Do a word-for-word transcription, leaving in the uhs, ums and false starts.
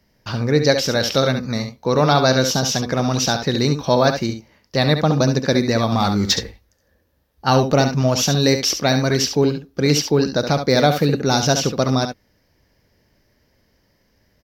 Hungry જક્સ રેસ્ટોરન્ટને corona વાયરસના સંક્રમણ સાથે લિંક હોવાથી તેને પણ બંધ કરી દેવામાં આવ્યું છે. આ ઉપરાંત motion lakhs primary school, pre school તથા પેરાફિલ્ડ પ્લાઝા સુપરમાર્કેટ